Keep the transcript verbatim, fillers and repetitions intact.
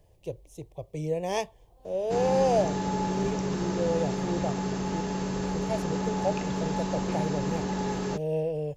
เกือบสิบกว่าปีแล้วนะเออดีดีเลยอ่ะคือแบบถ้าสมมติตู้ครบคงจะตกใจแบบเนี้ยเออ